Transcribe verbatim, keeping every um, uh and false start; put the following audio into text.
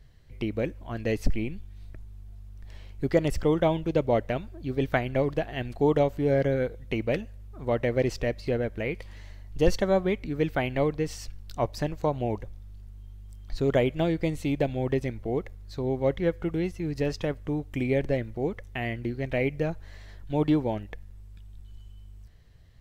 table on the screen. You can scroll down to the bottom. You will find out the M code of your uh, table, whatever steps you have applied. Just above it you will find out this option for mode. So right now you can see the mode is import. So what you have to do is you just have to clear the import and you can write the mode you want.